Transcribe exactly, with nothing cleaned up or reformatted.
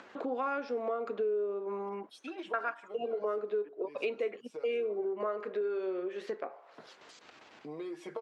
Courage ou manque de caractère, ou manque d'intégrité ou manque de... je sais pas. Mais c'est pas